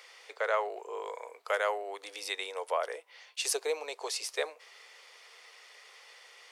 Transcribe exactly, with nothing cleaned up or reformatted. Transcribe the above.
care au, care au o divizie de inovare și să creăm un ecosistem